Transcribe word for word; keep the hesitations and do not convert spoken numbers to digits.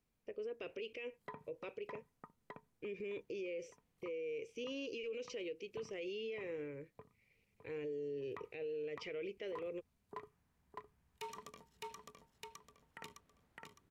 esta cosa paprika o páprica. Uh-huh, y este, sí, y unos chayotitos ahí a, al, a la charolita del horno.